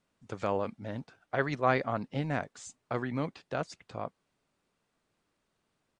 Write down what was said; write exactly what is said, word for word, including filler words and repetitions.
development, I rely on NX, a remote desktop.